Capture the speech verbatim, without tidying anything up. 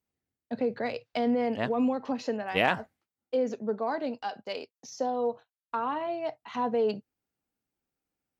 Okay, great. And then Yeah. one more question that I Yeah. have is regarding updates. So I have a